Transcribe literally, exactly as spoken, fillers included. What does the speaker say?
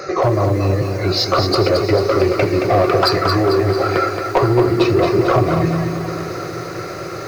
Economy is considered locally to be part of the growing community of economy.